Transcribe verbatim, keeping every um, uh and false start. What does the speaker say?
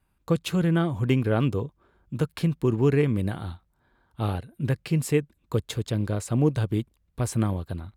ᱠᱚᱪᱪᱷᱚ ᱨᱮᱱᱟᱜ ᱦᱩᱰᱤᱧ ᱨᱟᱱ ᱫᱚ ᱫᱚᱠᱠᱷᱤᱱᱼᱯᱩᱨᱵᱚ ᱨᱮ ᱢᱮᱱᱟᱜᱼᱟ ᱟᱨ ᱫᱚᱠᱠᱷᱤᱱ ᱥᱮᱫ ᱠᱚᱪᱪᱷᱚ ᱪᱟᱸᱜᱟ ᱥᱟᱹᱢᱩᱫ ᱦᱟᱹᱵᱤᱡ ᱯᱟᱥᱱᱟᱣ ᱟᱠᱟᱱᱟ ᱾